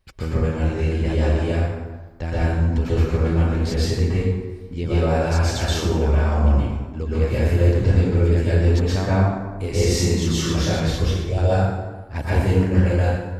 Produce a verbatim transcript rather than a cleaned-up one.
problemas de día a día, tantos problemas del presente, llevadas a su obra homónima. Lo que hace la Diputación Provincial de Huesca es, en su excusa responsabilidad, hacer una